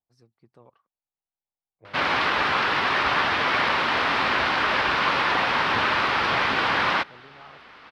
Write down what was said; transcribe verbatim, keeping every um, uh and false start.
أعزف جيتار. خليني أعرف